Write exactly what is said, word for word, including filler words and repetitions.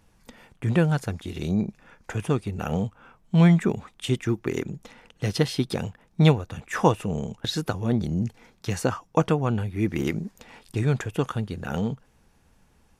듄덩아 삼지린 조속이랑 문중 제주배 레자시경 니와던 초송 스다원인 계사 어떠원의 유비 개용 조속한 기능